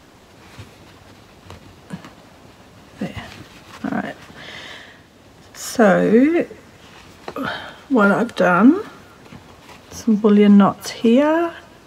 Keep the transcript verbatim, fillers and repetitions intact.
There. Alright. So what I've done, some bullion knots here,